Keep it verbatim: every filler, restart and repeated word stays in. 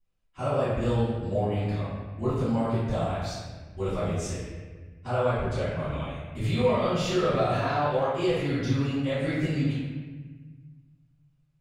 How do I build more income? What if the market dives? What if I get sick? How do I protect my money? If you are unsure about how or if you're doing everything you can